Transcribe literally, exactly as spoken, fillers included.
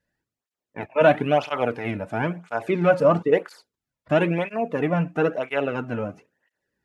اعتبرها كأنها شجرة عيلة، فاهم؟ ففي دلوقتي ار تي اكس خارج منه تقريبا تلات اجيال لغايه دلوقتي.